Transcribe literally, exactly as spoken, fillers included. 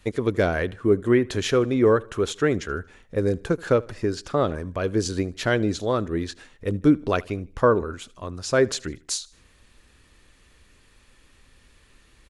Think of a guide who agreed to show New York to a stranger and then took up his time by visiting Chinese laundries and bootblacking parlors on the side streets.